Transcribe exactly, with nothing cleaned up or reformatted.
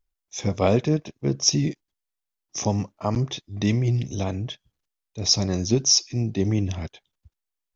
Verwaltet wird sie vom Amt Demmin-Land, das seinen Sitz in Demmin hat.